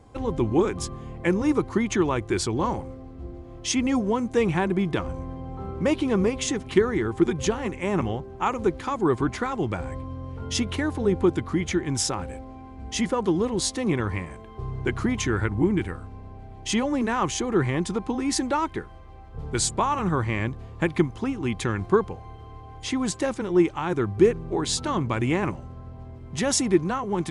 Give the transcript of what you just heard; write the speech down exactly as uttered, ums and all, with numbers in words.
middle of the woods and leave a creature like this alone. She knew one thing had to be done: making a makeshift carrier for the giant animal out of the cover of her travel bag. She carefully put the creature inside it. She felt a little sting in her hand. The creature had wounded her. She only now showed her hand to the police and doctor. The spot on her hand had completely turned purple. She was definitely either bit or stung by the animal. Jessie did not want to